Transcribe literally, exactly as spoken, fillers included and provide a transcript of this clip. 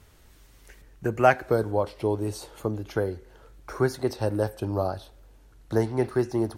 The blackbird watched all this from the tree, twisting its head left and right, blinking and twisting its